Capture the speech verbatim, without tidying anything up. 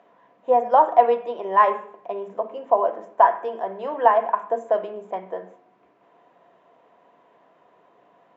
He has lost everything in life and is looking forward to starting a new life after serving his sentence